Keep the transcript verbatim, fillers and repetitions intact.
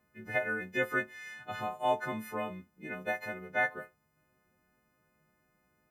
better and different, uh, all come from, you know, that kind of a background.